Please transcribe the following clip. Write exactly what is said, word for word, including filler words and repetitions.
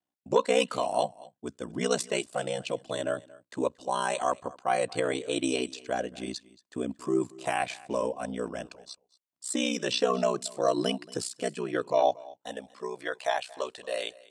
Book a call with the Real Estate Financial Planner to apply our proprietary eighty-eight strategies to improve cash flow on your rentals. See the show notes for a link to schedule your call and improve your cash flow today